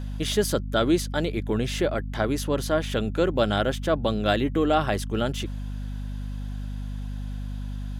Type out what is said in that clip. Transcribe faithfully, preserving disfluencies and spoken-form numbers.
एकुणीसशें सत्तावीस आनी एकुणीसशें अठ्ठावीस वर्सा शंकर बनारसच्या बंगालीटोला हायस्कुलांत शिकलो.